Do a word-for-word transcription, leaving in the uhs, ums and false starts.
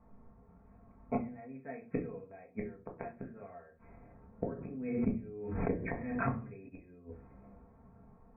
And at least I feel that your professors are working with you, they're trying to accommodate you,